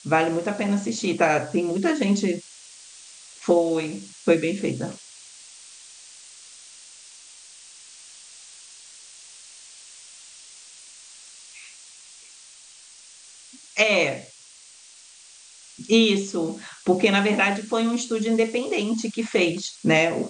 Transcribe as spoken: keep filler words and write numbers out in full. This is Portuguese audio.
Vale muito a pena assistir, tá? Tem muita gente. Foi, foi bem feita. É, isso, porque na verdade foi um estúdio independente que fez, né,